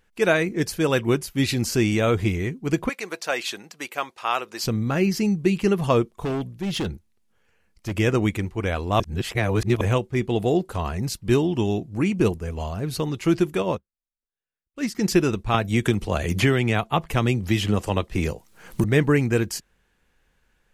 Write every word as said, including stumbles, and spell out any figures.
G'day, it's Phil Edwards, Vision C E O here, with a quick invitation to become part of this amazing beacon of hope called Vision. Together we can put our love in the showers to help people of all kinds build or rebuild their lives on the truth of God. Please consider the part you can play during our upcoming Vision-a-thon appeal, remembering that it's